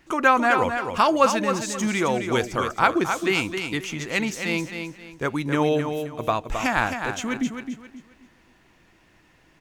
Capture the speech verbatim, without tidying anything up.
Go down, Go that, down road. that road. How was How it in the studio, studio with her? With her? I would I think, think if she's if anything, anything that we know, that we know about Pat, Pat, that she would be